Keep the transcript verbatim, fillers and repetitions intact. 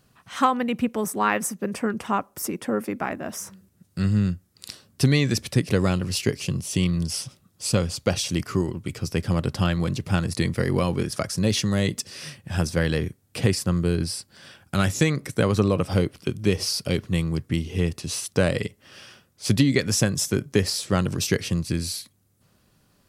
how many people's lives have been turned topsy-turvy by this. Mm-hmm. To me, this particular round of restrictions seems so especially cruel because they come at a time when Japan is doing very well with its vaccination rate. It has very low case numbers. And I think there was a lot of hope that this opening would be here to stay. So do you get the sense that this round of restrictions is